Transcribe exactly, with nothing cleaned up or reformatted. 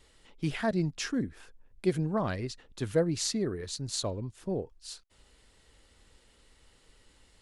He had in truth given rise to very serious and solemn thoughts.